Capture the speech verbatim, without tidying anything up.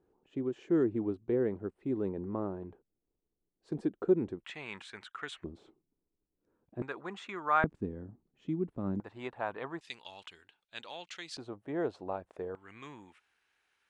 She was sure he was bearing her feeling in mind, since it couldn't have changed since Christmas, and that when she arrived there, she would find that he had had everything altered, and all traces of Vera's life there removed.